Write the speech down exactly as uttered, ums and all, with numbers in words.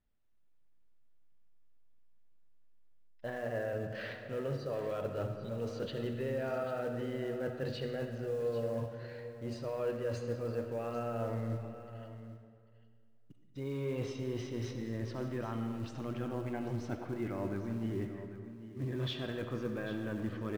Eh, non lo so, guarda, non lo so, c'è l'idea di metterci in mezzo i soldi a queste cose qua. mm, Sì, sì, sì, sì, i soldi ran- stanno già rovinando un sacco di robe, quindi meglio lasciare le cose belle al di fuori